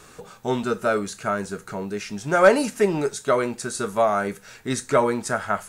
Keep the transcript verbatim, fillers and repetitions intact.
under those kinds of conditions. No, anything that's going to survive is going to have